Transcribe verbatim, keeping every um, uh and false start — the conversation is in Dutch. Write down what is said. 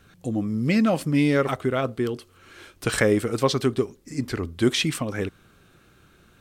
om een min of meer accuraat beeld te geven. Het was natuurlijk de introductie van het hele